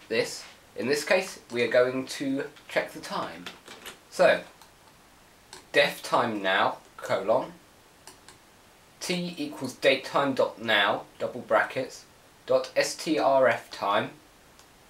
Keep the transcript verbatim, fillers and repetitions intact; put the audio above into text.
this. In this case, we are going to check the time. So, def time now, colon, t equals datetime dot now, double brackets, dot strf time,